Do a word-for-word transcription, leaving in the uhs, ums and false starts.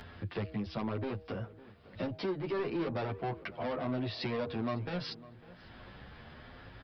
utvecklingssamarbete. En tidigare E B A-rapport har analyserat hur man bäst